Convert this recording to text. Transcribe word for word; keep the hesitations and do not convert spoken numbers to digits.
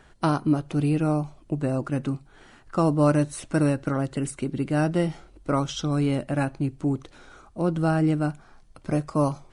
a maturirao u Beogradu. Kao borac prve proletarske brigade prošao je ratni put od Valjeva preko